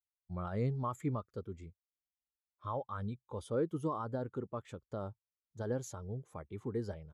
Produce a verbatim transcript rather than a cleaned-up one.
मळायेन माफी मागतां तुजी. हांव आनीक कसोय तुजो आदार करपाक शकतां जाल्यार सांगूंक फाटीं फुडें जायना.